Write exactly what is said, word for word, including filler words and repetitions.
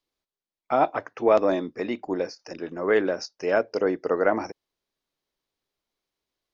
Ha actuado en películas, telenovelas, teatro y programas de televisión.